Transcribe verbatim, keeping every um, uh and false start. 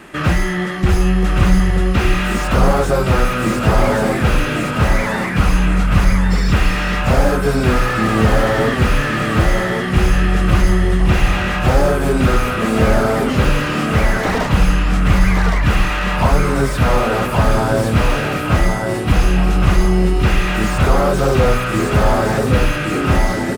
Stars are left behind. Heaven left behind. Heaven left behind. On this heart I find. These scars are left behind.